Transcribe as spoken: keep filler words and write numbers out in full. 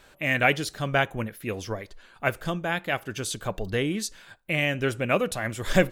and I just come back when it feels right. I've come back after just a couple days, and there's been other times where I've